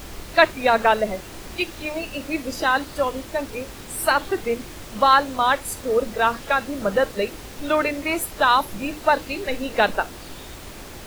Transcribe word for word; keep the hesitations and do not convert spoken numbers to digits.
ਘਟੀਆ ਗੱਲ ਹੈ ਕਿ ਕਿਵੇਂ ਇਹ ਵਿਸ਼ਾਲ ਚੌਵੀ ਘੰਟੇ ਸੱਤ ਦਿਨ ਵਾਲਮਾਰਟ ਸਟੋਰ ਗ੍ਰਾਹਕਾਂ ਦੀ ਮਦਦ ਲਈ ਲੋੜੀਂਦੇ ਸਟਾਫ ਦੀ ਭਰਤੀ ਨਹੀਂ ਕਰਦਾ।